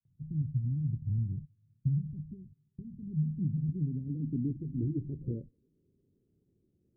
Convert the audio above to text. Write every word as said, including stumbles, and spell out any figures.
निशानियां दिखाएंगे, यहाँ तक कि उनके लिए बिल्कुल वाज़ेह हो जाएगा कि बेशक यही हक है।